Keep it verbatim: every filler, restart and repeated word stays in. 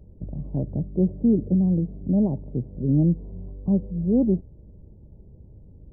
hat das Gefühl, innerlich schneller zu schwingen, als würde